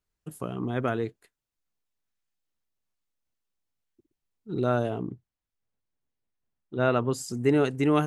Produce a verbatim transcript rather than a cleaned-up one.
فما عيب عليك. لا يا عم. لا لا، بص اديني اديني واحدة